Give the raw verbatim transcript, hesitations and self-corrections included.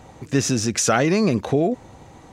this is exciting and cool.